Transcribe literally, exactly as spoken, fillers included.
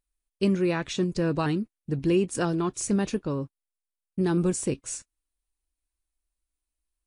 In reaction turbine, the blades are not symmetrical. Number six.